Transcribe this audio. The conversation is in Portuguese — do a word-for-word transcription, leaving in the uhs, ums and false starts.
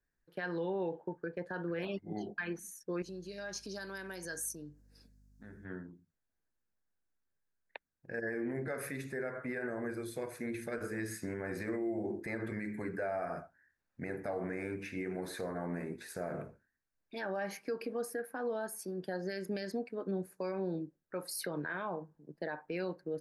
porque é louco, porque tá doente, O, mas hoje em dia eu acho que já não é mais assim. uhum. É, eu nunca fiz terapia, não, mas eu sou afim de fazer sim. Mas eu tento me cuidar mentalmente e emocionalmente, sabe? É, eu acho que o que você falou, assim, que às vezes, mesmo que não for um profissional, um terapeuta,